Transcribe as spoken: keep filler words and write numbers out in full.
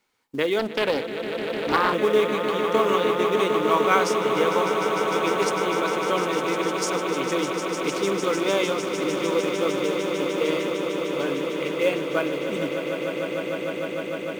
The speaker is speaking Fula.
nde yontere ma nguleki ki tolno e degré ji nogas e jeegom e lesdi makki tolno e degré ji sappo e joyi e cimtol weeyo ene jogori toɓɓe e ɗen balle ɗiɗi